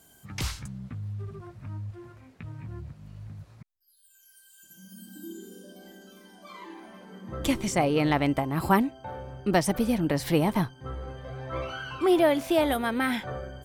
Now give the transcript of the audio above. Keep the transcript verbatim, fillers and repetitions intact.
¿Qué haces ahí en la ventana, Juan? Vas a pillar un resfriado. Miro el cielo, mamá.